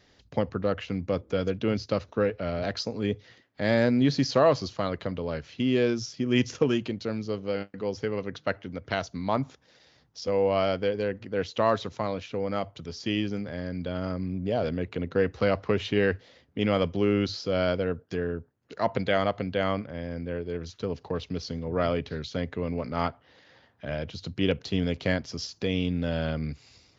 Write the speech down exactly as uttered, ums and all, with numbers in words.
point production, but uh, they're doing stuff great, uh, excellently. And Juuse Saros has finally come to life. He is he leads the league in terms of uh, goals saved above expected in the past month. So uh, their their their stars are finally showing up to the season, and um, yeah, they're making a great playoff push here. Meanwhile, the Blues, uh, they're they're up and down, up and down, and they're they're still, of course, missing O'Reilly, Tarasenko, and whatnot. Uh, just a beat up team. They can't sustain um,